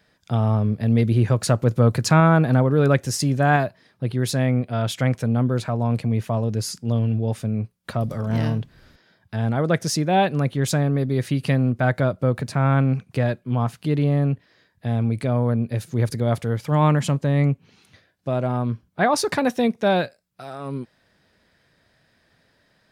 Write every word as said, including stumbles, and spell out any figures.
Um, and maybe he hooks up with Bo-Katan, and I would really like to see that. Like you were saying, uh, strength in numbers. How long can we follow this lone wolf and cub around? Yeah. And I would like to see that. And like you're saying, maybe if he can back up Bo-Katan, get Moff Gideon, and we go, and if we have to go after Thrawn or something. But um, I also kind of think that um,